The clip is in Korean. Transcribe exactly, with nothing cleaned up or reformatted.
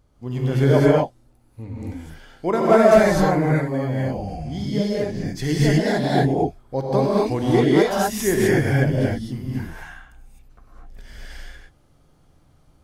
문 힘내세요. 음. 오랜만에 생각해보네요. 이 이야기는 제 이야기 아니고 어떤 거리의 아티스트에 대한 이야기입니다.